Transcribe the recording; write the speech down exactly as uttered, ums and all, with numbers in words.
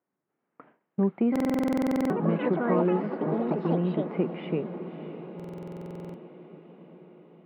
Notice the metropolis was beginning to take shape.